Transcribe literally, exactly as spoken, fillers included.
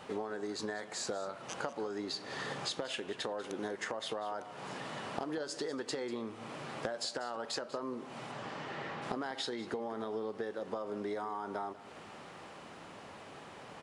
One of these necks, uh, a couple of these special guitars with no truss rod. I'm just imitating that style, except I'm I'm actually going a little bit above and beyond. Um,